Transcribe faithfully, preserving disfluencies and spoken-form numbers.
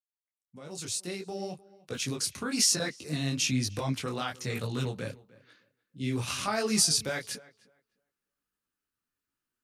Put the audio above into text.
Vitals are stable, but she looks pretty sick, and she's bumped her lactate a little bit. You highly suspect